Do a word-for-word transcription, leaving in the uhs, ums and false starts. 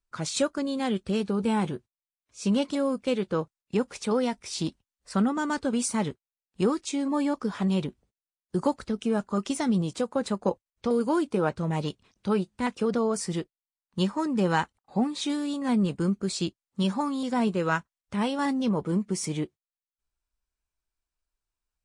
褐色になる程度である。刺激を受けると、よく跳躍し、そのまま飛び去る。幼虫もよく跳ねる。動くときは小刻みにちょこちょこ、と動いては止まり、といった挙動をする。日本では本州以外に分布し、日本以外では台湾にも分布する。